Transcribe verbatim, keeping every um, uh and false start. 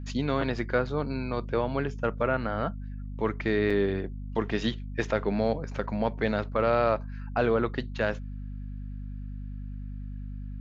Sí, no, en ese caso no te va a molestar para nada, porque, porque sí, está como, está como apenas para algo a lo que ya